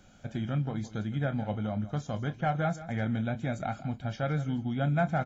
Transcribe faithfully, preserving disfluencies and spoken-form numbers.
ایران با ایستادگی در مقابل آمریکا ثابت کرده است اگر ملتی از اخم و تشر زورگویان نترسد